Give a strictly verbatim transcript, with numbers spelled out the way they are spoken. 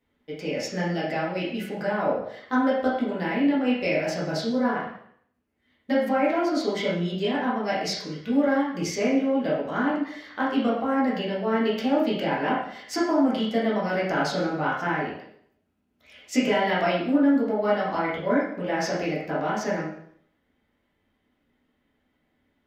Test ng Lagawi Ifugao ang nagpatunay na may pera sa basura. Nag-viral sa social media ang mga eskultura, disenyo, laruan at iba pa na ginawa ni Kelvy Galap sa pamamagitan ng mga retaso ng bakal. Si Galap ay unang gumawa ng artwork mula sa pinagtabasa ng